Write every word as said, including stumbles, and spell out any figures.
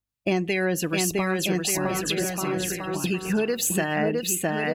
And there is a response. And there is a response. He could have said, he could have said,